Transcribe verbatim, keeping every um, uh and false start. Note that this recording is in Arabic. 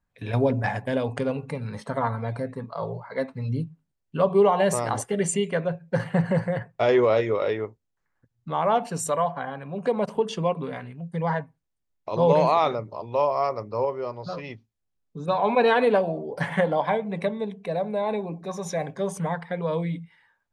اللي هو البهدله وكده، ممكن نشتغل على مكاتب او حاجات من دي، اللي هو بيقولوا عليها س- فاهمك. عسكري سيكا ده. ايوه ايوه ايوه. ما اعرفش الصراحه يعني، ممكن ما ادخلش برضو يعني، ممكن واحد هو الله رزقه يعني. اعلم، الله اعلم، ده هو بيبقى لا، نصيب. بس ده عمر يعني لو لو حابب نكمل كلامنا يعني والقصص، يعني القصص معاك حلوه قوي،